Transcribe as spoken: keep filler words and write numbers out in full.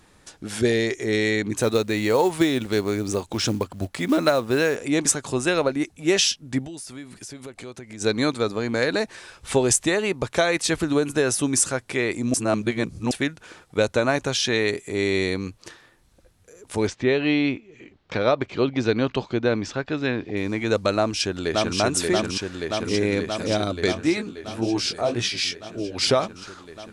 ומצד אוהדי יאוביל, והם זרקו שם בקבוקים עליו, ויהיה משחק חוזר, אבל יש דיבור סביב, סביב הקריאות הגזעניות והדברים האלה. פורסטיירי, בקיץ, שפילד ונסדיי עשו משחק אימוץ נעם דגן נוספילד, והטענה הייתה שפורסטיירי קרא בקריאות גזעניות תוך כדי המשחק הזה, נגד הבלם של מנספילד, היה בית דין, והוא הורשע